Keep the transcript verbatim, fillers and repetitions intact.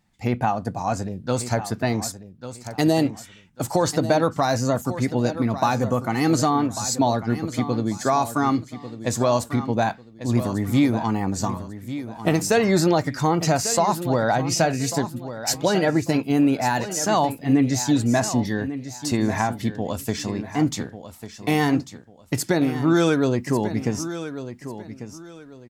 PayPal deposited, those PayPal types of things. Those types and then, of, things. of course, the better prizes are for people that, you know, buy the book on Amazon. It's a smaller group of people that we draw from, as well as people that leave a review on Amazon. And instead of using like a contest software, I decided just to explain everything in the ad itself and then just use Messenger to have people officially enter. And it's been really, really cool because